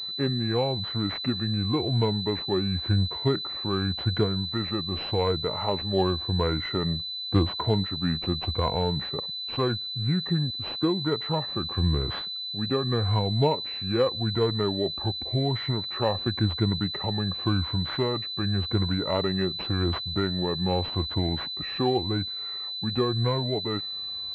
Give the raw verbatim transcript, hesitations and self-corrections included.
in the answer it's giving you little numbers where you can click through to go and visit the site that has more information that's contributed to that answer. So you can still get traffic from this. We don't know how much yet, we don't know what proportion of traffic is going to be coming through from search. Bing is going to be adding it to its Bing Webmaster Tools shortly. We don't know what those